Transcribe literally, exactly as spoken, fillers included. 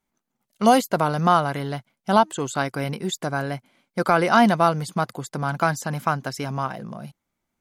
Loistavalle maalarille ja lapsuusaikojeni ystävälle, joka oli aina valmis matkustamaan kanssani fantasiamaailmoihin.